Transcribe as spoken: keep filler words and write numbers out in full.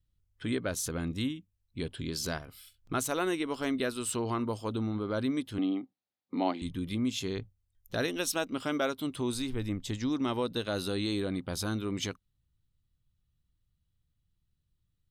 توی بسته‌بندی یا توی ظرف. مثلا اگه بخوایم گز و سوهان با خودمون ببریم میتونیم؟ ماهی دودی میشه؟ در این قسمت میخوایم براتون توضیح بدیم چجور مواد غذایی ایرانی پسند رو میشه